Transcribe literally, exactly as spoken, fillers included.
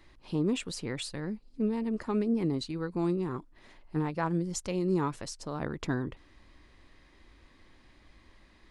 Hamish was here, sir. You met him coming in as you were going out, and I got him to stay in the office till I returned.